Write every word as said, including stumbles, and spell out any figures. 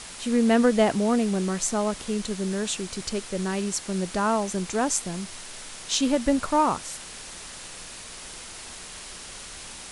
She remembered that morning when Marcella came to the nursery to take the nighties from the dolls and dress them. She had been cross.